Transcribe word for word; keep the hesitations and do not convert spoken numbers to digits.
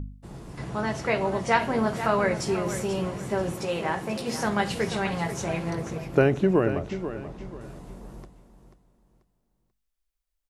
Well, that's great. Well, we'll definitely look forward to seeing those data. Thank you so much for joining us today. Really appreciate it. Thank you very much.